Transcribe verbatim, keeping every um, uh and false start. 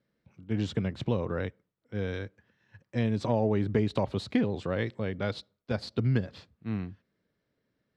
They're just gonna explode, right? Uh, and it's always based off of skills, right? Like that's that's the myth. Mm.